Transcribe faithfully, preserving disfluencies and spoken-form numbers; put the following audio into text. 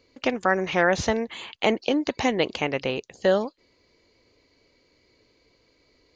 Republican Vernon Harrison and Independent candidate Phil